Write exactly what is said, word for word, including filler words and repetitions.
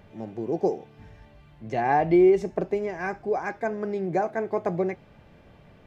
memburuku. Jadi sepertinya aku akan meninggalkan kota bonek